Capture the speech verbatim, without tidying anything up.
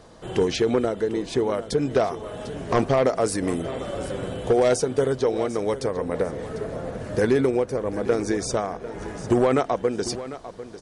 to she muna gani cewa tun da an fara azumi kowa ya san darajar wannan watan Ramadan, dalilin watan Ramadan zai sa duk wani abin da